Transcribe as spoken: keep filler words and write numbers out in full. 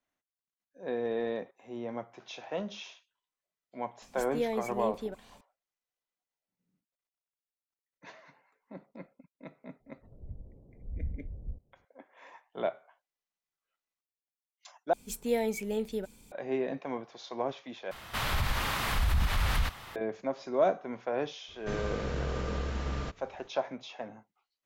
آه، هي ما بتتشحنش وما بس دي بتستخدمش كهرباء عايزين على فيه طول. بقى. لا. لا، بس دي عايزين فيه بقى. هي انت ما بتوصلهاش فيشة. آه، في نفس الوقت ما فيهاش آه، فتحة شحن تشحنها.